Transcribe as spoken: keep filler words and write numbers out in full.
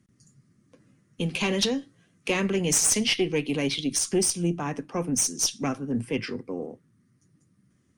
In Canada, gambling is essentially regulated exclusively by the provinces rather than federal law.